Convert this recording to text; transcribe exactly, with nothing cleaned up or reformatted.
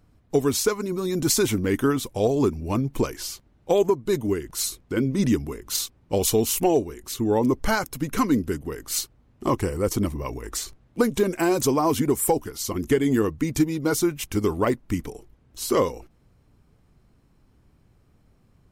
Over seventy million decision makers all in one place. All the big wigs, then medium wigs. Also small wigs who are on the path to becoming big wigs. Okay, that's enough about wigs. LinkedIn Ads allows you to focus on getting your B two B message to the right people. So,